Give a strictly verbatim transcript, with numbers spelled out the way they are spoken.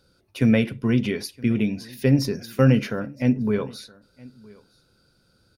to make bridges, buildings, fences, furniture, and wheels.